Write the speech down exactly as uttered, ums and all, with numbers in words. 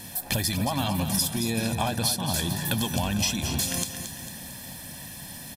placing one arm of the spear either side of the wine shield.